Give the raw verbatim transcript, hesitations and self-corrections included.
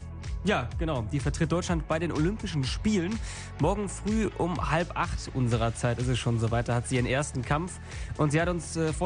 Ja, genau. Die vertritt Deutschland bei den Olympischen Spielen. Morgen früh um halb acht unserer Zeit ist es schon soweit. Da hat sie ihren ersten Kampf. Und sie hat uns äh, vor